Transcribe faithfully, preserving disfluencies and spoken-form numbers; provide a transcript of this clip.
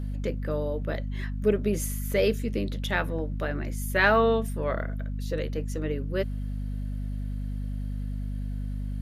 to go, but would it be safe, you think, to travel by myself, or should I take somebody with